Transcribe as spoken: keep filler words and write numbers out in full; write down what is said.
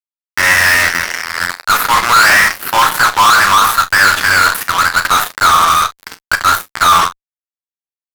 La formula è forza uguale massa per accelerazione, la classica, la classica